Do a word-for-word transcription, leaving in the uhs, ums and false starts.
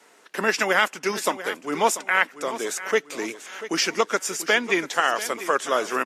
Commissioner, we have to do something. We must act on this quickly. We should look at suspending tariffs on fertiliser